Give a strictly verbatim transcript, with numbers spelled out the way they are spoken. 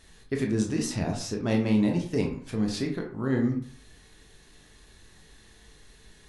If it is this house, it may mean anything, from a secret room